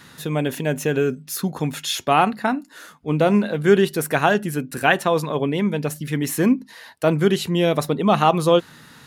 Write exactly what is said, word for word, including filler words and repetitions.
für meine finanzielle Zukunft sparen kann. Und dann würde ich das Gehalt, diese dreitausend Euro nehmen, wenn das die für mich sind. Dann würde ich mir, was man immer haben soll,